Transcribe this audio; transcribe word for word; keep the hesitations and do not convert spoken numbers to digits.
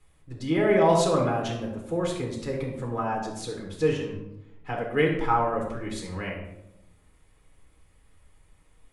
The Dieri also imagine that the foreskins taken from lads at circumcision have a great power of producing rain.